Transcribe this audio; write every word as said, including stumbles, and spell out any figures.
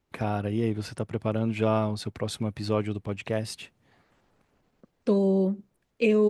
Cara, e aí, você tá preparando já o seu próximo episódio do podcast? Tô.